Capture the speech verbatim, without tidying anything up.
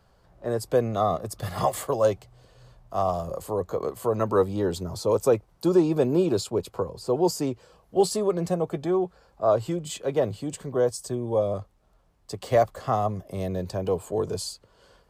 and it's been uh, it's been out for like uh, for a, for a number of years now. So it's like, do they even need a Switch Pro? So we'll see. We'll see what Nintendo could do. Uh, huge again, huge congrats to uh, to Capcom and Nintendo for this